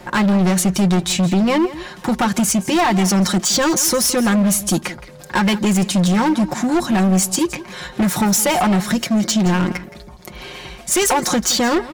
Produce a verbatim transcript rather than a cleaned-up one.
à l'Université de Tübingen pour participer à des entretiens sociolinguistiques avec des étudiants du cours linguistique Le français en Afrique multilingue. Ces entretiens